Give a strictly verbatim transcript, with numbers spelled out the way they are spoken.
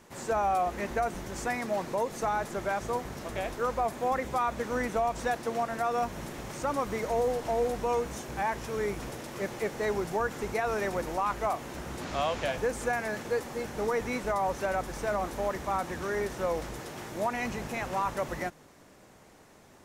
It's, uh, it does the same on both sides of the vessel. Okay. They're about forty-five degrees offset to one another. Some of the old, old boats actually, if, if they would work together, they would lock up. Oh, okay. This center, the, the, the way these are all set up is set on forty-five degrees, so one engine can't lock up against